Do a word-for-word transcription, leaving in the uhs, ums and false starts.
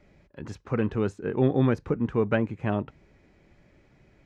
just put into a, almost put into a bank account